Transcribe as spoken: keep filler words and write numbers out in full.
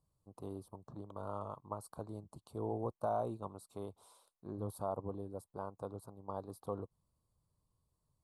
Es un clima más caliente que Bogotá, digamos que los árboles, las plantas, los animales, todo lo